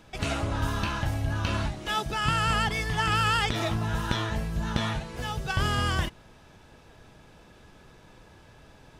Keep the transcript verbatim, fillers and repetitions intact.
Nobody like you. Nobody.